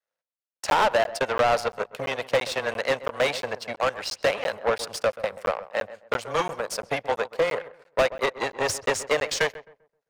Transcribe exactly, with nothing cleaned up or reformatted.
tie that to the rise of the communication and the information that you understand where some stuff came from. And there's movements and people that care. Like, it, it, it's, it's inextric-